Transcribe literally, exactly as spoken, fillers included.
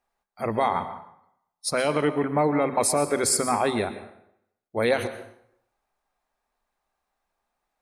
أربعة، سيضرب المولى المصادر الصناعية ويخدم